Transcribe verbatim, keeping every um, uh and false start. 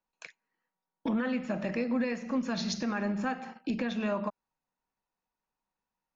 Ona litzateke gure hezkuntza sistemarentzat ikasleok